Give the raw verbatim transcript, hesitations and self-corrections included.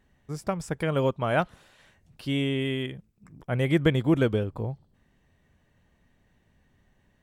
זה סתם מסקרן לראות מה היה, כי אני אגיד בניגוד לברקו,